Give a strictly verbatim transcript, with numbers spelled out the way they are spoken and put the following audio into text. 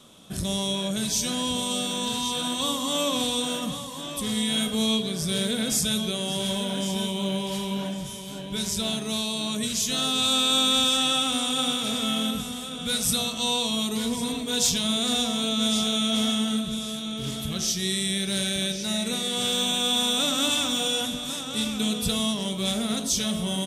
خواهشان توی بغض صدا بذار راهیشن، بذار آروم بشن، دوتا شیر نرن این دوتا بچه ها.